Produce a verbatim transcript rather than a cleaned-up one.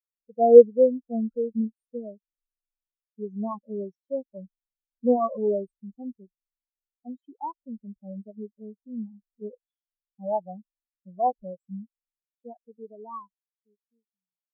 but there is room for improvement still. He is not always cheerful, nor always contented, and she often complains of his ill humour, which, however, of all persons, she ought to be the last to accuse him.